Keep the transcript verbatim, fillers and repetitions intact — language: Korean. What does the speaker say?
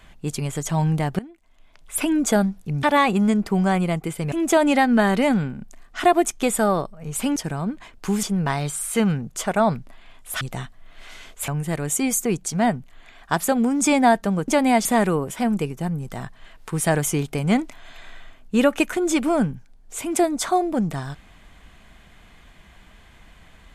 이 중에서 정답은 생전입니다. 살아있는 동안이란 뜻이며 생전이란 말은 할아버지께서 생처럼 부으신 말씀처럼 삽니다. 명사로 쓰일 수도 있지만 앞서 문제에 나왔던 것 전에 하사로 사용되기도 합니다. 부사로 쓰일 때는 이렇게 큰 집은 생전 처음 본다.